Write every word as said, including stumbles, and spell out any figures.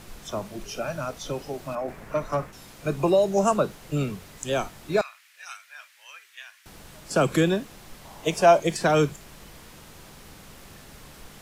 Het zou moeten zijn. Hij had zo volgens mij al contact gehad met Belal Mohammed. Mm, ja. Ja. Ja, nou, mooi, ja. Het zou kunnen. Ik zou, ik zou het...